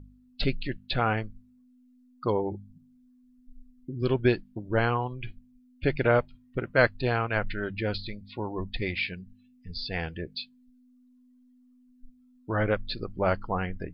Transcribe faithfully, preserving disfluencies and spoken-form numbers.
take your time, go a little bit round, pick it up, put it back down after adjusting for rotation, and sand it right up to the black line that